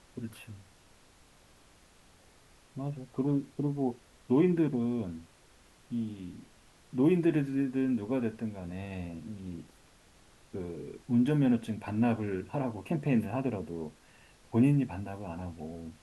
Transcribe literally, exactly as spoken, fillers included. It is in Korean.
그렇지. 맞아. 그리고, 그리고 노인들은 이 노인들이든 누가 됐든 간에 이 그 운전면허증 반납을 하라고 캠페인을 하더라도 본인이 반납을 안 하고